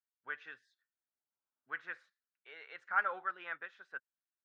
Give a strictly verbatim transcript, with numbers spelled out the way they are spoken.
which is which is i- it's kind of overly ambitious at